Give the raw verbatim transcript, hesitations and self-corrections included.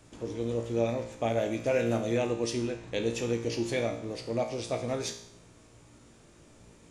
Posición de los ciudadanos para evitar en la medida de lo posible el hecho de que sucedan los colapsos estacionales